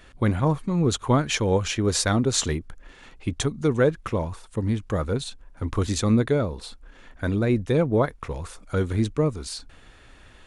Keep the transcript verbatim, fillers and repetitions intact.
When Halfman was quite sure she was sound asleep, he took the red cloth from his brothers and put it on the girls, and laid their white cloth over his brothers.